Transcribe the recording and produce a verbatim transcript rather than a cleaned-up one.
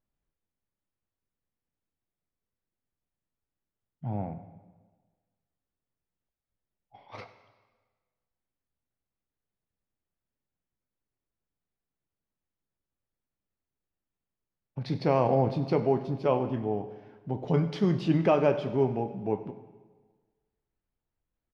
어, 어, 진짜, 어, 진짜 뭐, 진짜 어디 뭐, 뭐 권투 짐 가가지고 뭐, 뭐, 뭐